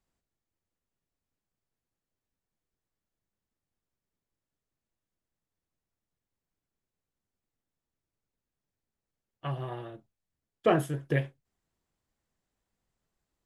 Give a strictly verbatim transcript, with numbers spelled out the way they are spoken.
啊、钻石，对。